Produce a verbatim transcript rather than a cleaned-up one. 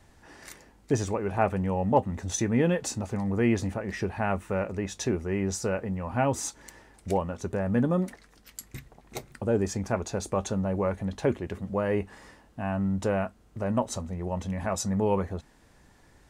This is what you would have in your modern consumer unit. Nothing wrong with these. In fact, you should have uh, at least two of these uh, in your house, one at a bare minimum. Although these things have a test button, they work in a totally different way, and uh, they're not something you want in your house anymore, because